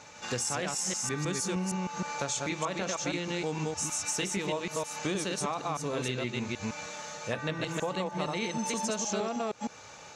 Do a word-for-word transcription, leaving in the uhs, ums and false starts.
Das heißt, wir müssen das Spiel weiterspielen, um Sephiroths böse Taten zu erledigen. Er hat nämlich vor, den Planeten zu zerstören